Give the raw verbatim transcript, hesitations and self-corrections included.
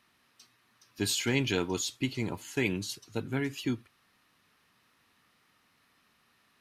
The stranger was speaking of things that very few